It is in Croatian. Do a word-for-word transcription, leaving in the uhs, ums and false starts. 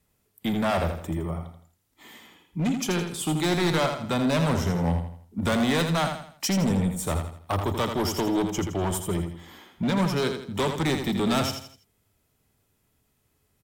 i narativa. Nietzsche sugerira da ne možemo, da nijedna činjenica, ako tako što uopće postoji, ne može doprijeti do naše